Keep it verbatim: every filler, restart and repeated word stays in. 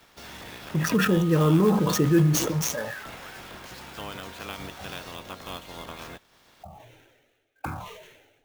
Il faut choisir un mot pour ces deux dispensaires. Toinen, kun se lämmittelee tuolla takaa suoralla, niin